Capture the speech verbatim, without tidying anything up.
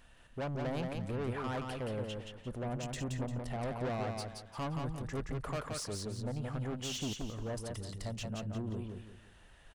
One lank, very high carriage, with longitudinal metallic rods, hung with the dripping carcasses of many hundred sheep, arrested his attention unduly.